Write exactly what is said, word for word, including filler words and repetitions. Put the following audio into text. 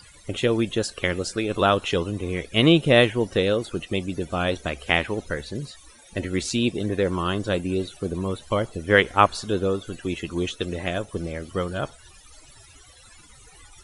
And shall we just carelessly allow children to hear any casual tales which may be devised by casual persons, and to receive into their minds ideas for the most part the very opposite of those which we should wish them to have when they are grown up?